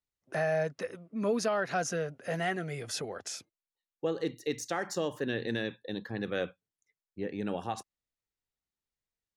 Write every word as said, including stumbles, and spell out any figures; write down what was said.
uh, Mozart has a an enemy of sorts. Well, it it starts off in a in a in a kind of a you know a hospital.